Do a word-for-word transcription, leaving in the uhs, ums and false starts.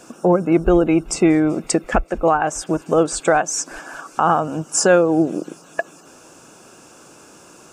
or the ability to, to cut the glass with low stress. Um, so